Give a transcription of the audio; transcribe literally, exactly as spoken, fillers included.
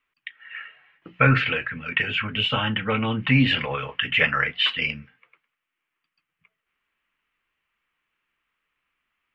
Both locomotives were designed to run on diesel oil to generate steam.